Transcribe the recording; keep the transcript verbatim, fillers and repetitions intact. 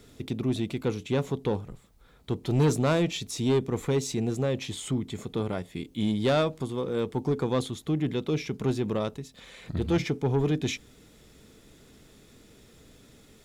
такі друзі, які кажуть, я фотограф. Тобто не знаючи цієї професії, не знаючи суті фотографії. І я позв... покликав вас у студію для того, щоб розібратись, для uh-huh. того, щоб поговорити,